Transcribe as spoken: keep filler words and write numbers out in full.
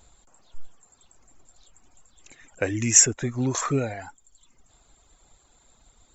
алиса ты глухая